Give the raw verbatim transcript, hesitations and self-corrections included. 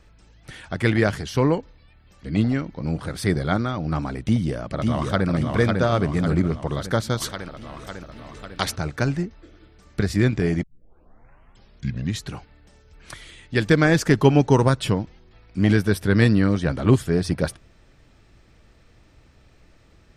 Aquel viaje solo, de niño, con un jersey de lana, una maletilla para trabajar en una imprenta, vendiendo libros por las casas, hasta alcalde, presidente de y ministro. Y el tema es que, como Corbacho, miles de extremeños y andaluces y castellanos